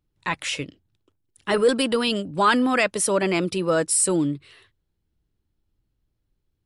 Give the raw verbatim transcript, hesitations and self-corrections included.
action. I will be doing one more episode on empty words soon.